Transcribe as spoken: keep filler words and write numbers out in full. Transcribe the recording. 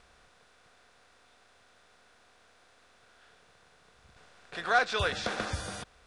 Congratulations.